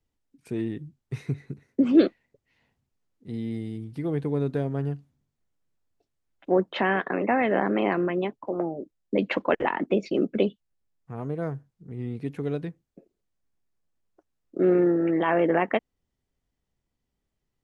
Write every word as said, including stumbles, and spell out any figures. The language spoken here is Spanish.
Sí. ¿Y qué comiste cuando te da maña? Pucha, a mí la verdad me da maña como de chocolate siempre. Ah, mira. ¿Y qué chocolate? Mm, la verdad